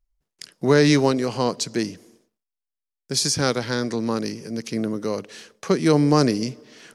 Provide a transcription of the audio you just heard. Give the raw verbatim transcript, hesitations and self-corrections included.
where you want your heart to be. This is how to handle money in the kingdom of God. Put your money